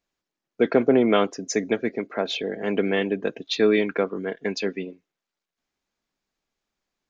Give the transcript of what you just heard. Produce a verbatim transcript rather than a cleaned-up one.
The company mounted significant pressure and demanded that the Chilean government intervene.